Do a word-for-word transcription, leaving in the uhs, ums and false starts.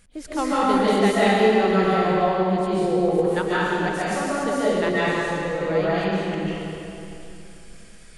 His confidence that he did not know was his war, nothing less constant than that range.